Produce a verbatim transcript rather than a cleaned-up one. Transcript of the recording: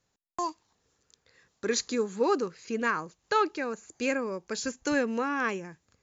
прыжки в воду финал токио с первого по шестое мая